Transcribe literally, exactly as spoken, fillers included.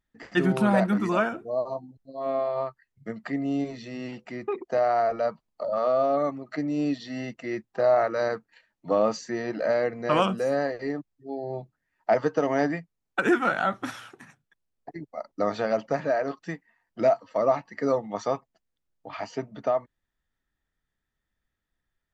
كيف بتروح عند وانت يا صغير؟ ماما، ممكن يجيك الثعلب. آه ممكن يجيك الثعلب، باص الأرنب خلاص. لائمه. عارف انت الأغنية دي؟ ايه بقى يا عم؟ أيوة. لما شغلتها لعيال أختي، لا فرحت كده وانبسطت وحسيت بطعم